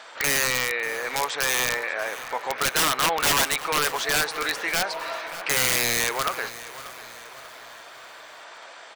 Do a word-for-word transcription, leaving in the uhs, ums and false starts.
que hemos eh, pues completado, ¿no?, un abanico de posibilidades turísticas que, bueno, que